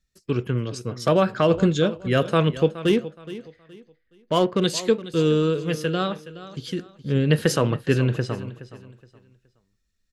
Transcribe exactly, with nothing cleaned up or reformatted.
Rutinin aslında. Sabah kalkınca yatağını toplayıp balkona çıkıp e, mesela iki e, nefes almak, derin nefes almak.